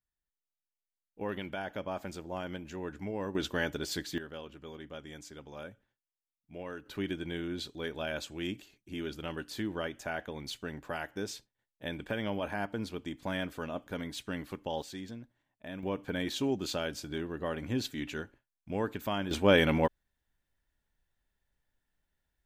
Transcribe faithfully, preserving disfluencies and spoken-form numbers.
Oregon backup offensive lineman George Moore was granted a sixth year of eligibility by the N C double A. Moore tweeted the news late last week. He was the number two right tackle in spring practice, and depending on what happens with the plan for an upcoming spring football season and what Penei Sewell decides to do regarding his future, Moore could find his way in a more